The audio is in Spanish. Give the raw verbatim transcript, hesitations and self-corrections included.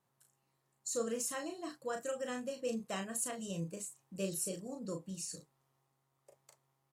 Sobresalen las cuatro grandes ventanas salientes del segundo piso.